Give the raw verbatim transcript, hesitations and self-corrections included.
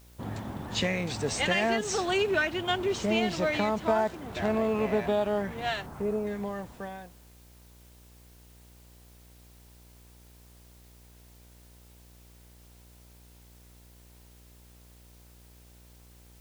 Change the stance. And I didn't believe you. I didn't understand where you're talking about. Change the compact, turn a little bit better, yeah. Hitting it more in front.